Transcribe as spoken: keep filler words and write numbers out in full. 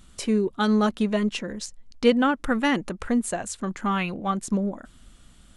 two unlucky ventures did not prevent the princess from trying once more.